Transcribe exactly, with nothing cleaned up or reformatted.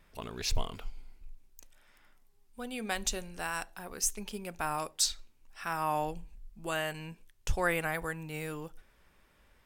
want to respond. When you mentioned that, I was thinking about how when Tori and I were new,